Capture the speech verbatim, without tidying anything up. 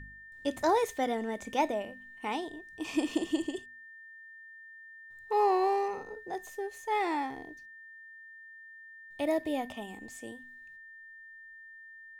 It's always better when we're together, right? Oh, that's so sad. It'll be okay, M C.